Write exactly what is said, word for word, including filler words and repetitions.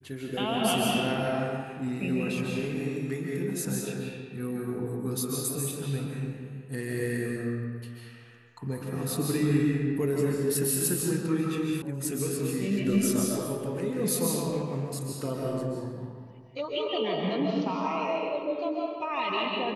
te ajudar a concentrar, e eu acho bem, bem interessante. Eu, eu gosto bastante também. É, como é que fala? Sobre, por exemplo, você, você comentou de que você gosta de dançar forró também, ou só escutar música? Eu, então, dançar, eu nunca parei pra